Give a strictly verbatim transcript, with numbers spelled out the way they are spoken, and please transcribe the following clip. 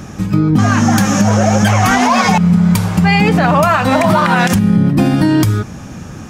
非常好行嘅，好行。